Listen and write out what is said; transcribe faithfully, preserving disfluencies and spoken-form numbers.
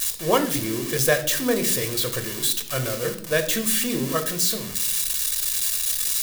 One view is that too many things are produced, another, that too few are consumed.